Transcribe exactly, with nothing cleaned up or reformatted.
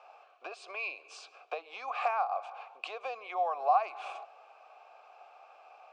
This means that you have given your life